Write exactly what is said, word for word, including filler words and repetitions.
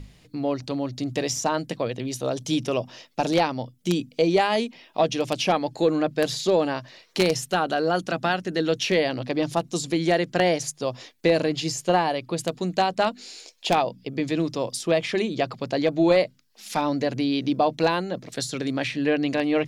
molto molto interessante, come avete visto dal titolo parliamo di A I. Oggi lo facciamo con una persona che sta dall'altra parte dell'oceano, che abbiamo fatto svegliare presto per registrare questa puntata. Ciao e benvenuto su Actually, Jacopo Tagliabue, founder di, di Baoplan, professore di machine learning alla New York